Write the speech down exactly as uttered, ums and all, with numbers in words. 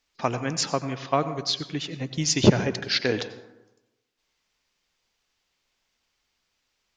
Parlaments haben mir Fragen bezüglich Energiesicherheit gestellt.